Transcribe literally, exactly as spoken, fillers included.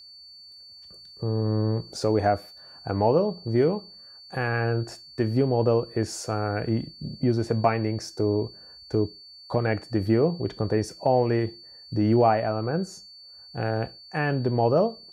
Um, so we have a model view, and the view model is uh, uses a bindings to to connect the view, which contains only the U I elements, uh, and the model,